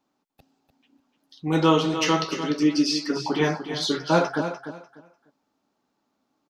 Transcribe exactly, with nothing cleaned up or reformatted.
Мы должны четко предвидеть конкурентный результат,